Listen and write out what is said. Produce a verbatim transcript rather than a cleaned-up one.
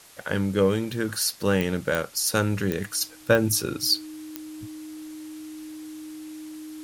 I'm going to explain about sundry expenses.